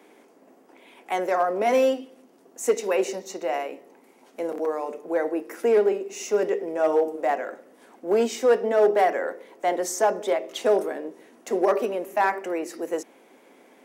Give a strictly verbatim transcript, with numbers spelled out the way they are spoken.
And there are many situations today in the world where we clearly should know better. We should know better than to subject children to working in factories with as